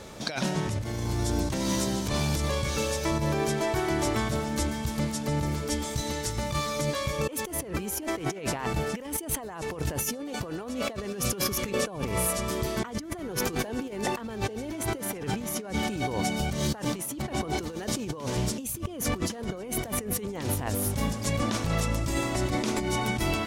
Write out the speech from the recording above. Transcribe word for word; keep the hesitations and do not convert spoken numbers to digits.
Este servicio te llega gracias a la aportación económica de nuestros suscriptores. Ayúdanos tú también a mantener este servicio activo. Participa con tu donativo y sigue escuchando estas enseñanzas.